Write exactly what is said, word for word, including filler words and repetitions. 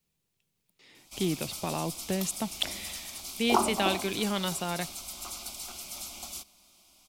Kiitos palautteesta. Vitsi, tää oli kyllä ihana saada